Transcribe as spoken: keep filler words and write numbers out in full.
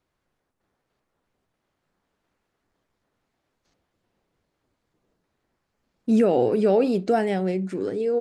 有有以锻炼为主的，因为